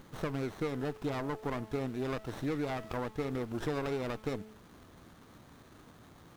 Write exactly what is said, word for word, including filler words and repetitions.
samayseen dadkii aad la kulanteen iyo la tashiyadii aad qabateen ee bulshada la yeelateen